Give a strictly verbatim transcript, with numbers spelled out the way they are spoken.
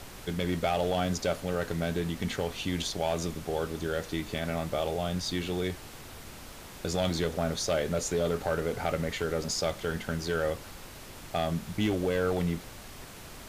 maybe battle lines, definitely recommended. You control huge swaths of the board with your F D cannon on battle lines usually, as long as you have line of sight, and that's the other part of it, how to make sure it doesn't suck during turn zero. Um, be aware when you